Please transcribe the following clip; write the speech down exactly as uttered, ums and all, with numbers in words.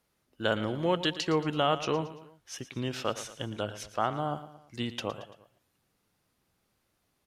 La nomo de tiu vilaĝo signifas en la hispana "litoj".